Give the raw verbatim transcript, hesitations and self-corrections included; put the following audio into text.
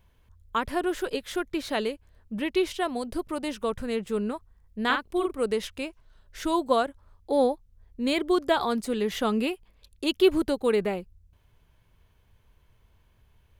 আঠারোশো একষট্টি সালে ব্রিটিশরা মধ্যপ্রদেশ গঠনের জন্য নাগপুর প্রদেশকে সৌগর ও নেরবুদ্দা অঞ্চলের সঙ্গে একীভূত করে দেয়।